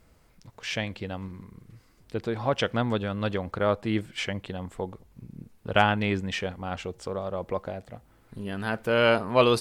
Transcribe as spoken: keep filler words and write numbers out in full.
akkor senki nem... Tehát, hogy ha csak nem vagy olyan nagyon kreatív, senki nem fog ránézni se másodszor arra a plakátra. Igen, hát valószínűleg